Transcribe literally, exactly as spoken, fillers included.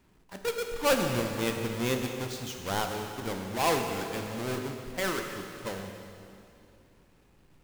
I beg your pardon, young man, demanded Missus Rattle in a louder and more imperative tone.